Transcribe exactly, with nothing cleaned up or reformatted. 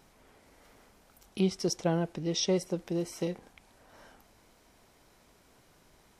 Isto strana pedeset šest do pedeset sedam.